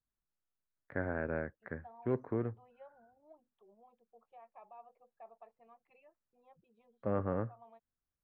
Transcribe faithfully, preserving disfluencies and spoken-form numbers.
Caraca, que Então, isso me loucura. doía muito, muito, porque acabava que eu ficava parecendo uma criancinha pedindo socorro Aham. para a mamãe.